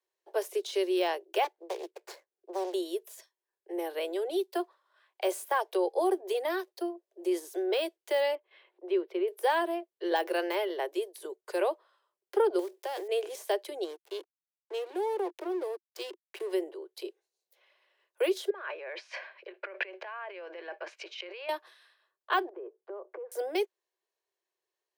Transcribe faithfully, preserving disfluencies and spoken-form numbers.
pasticceria Get Baked di Leeds, nel Regno Unito, è stato ordinato di smettere di utilizzare la granella di zucchero prodotta negli Stati Uniti nei loro prodotti più venduti. Rich Myers, il proprietario della pasticceria, ha detto che smettere